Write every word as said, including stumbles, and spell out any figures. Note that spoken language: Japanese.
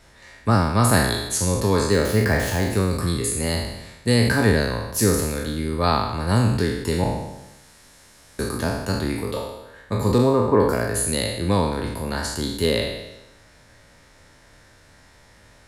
まあまさにその当時では世界最強の国ですね。で、彼らの強さの理由は、まあ、何と言ってもだったということ。まあ、子供の頃からですね、馬を乗りこなしていて、